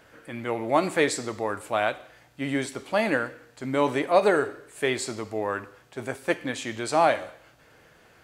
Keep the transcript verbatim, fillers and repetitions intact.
and milled one face of the board flat, you use the planer to mill the other face of the board to the thickness you desire.